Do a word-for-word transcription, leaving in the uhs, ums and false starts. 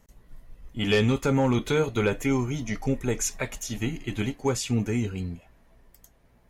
Il est notamment l'auteur de la théorie du complexe activé et de l'équation d'Eyring.